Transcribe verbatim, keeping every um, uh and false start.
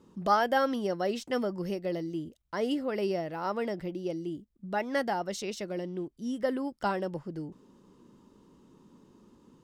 ಬಾದಾಮಿಯ ವೈಷ್ಣವ ಗುಹೆಗಳಲ್ಲಿ ಐಹೊಳೆಯ ರಾವಣಘಡಿಯಲ್ಲಿ ಬಣ್ಣದ ಅವಶೇಷಗಳನ್ನು ಈಗಲೂ ಕಾಣಬಹುದು.